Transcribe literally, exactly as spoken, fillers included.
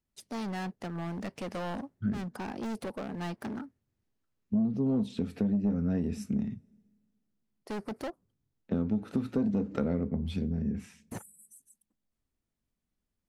きたいなって思うんだけど、はい。なんかいいところないかな。物友達と二人ではないですね。どういうこと？いや、僕と二人だったらあるかもしれないです。